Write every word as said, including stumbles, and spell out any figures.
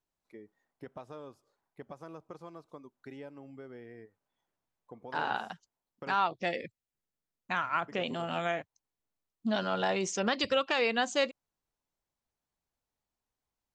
que, que, pasas, que pasan las personas cuando crían un bebé con poderes. Ah, ah ok. Ah, ok, no, no la, no, no la he visto. Además, yo creo que había una serie